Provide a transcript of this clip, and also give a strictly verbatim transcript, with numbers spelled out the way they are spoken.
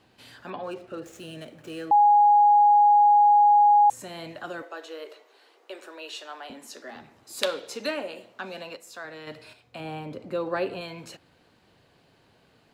I'm always posting daily and other budget information on my Instagram. So today I'm gonna get started and go right into